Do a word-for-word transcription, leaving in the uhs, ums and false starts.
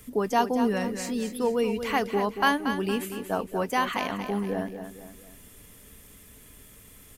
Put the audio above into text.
国家公园是一座位于泰国班武里府的国家海洋公园。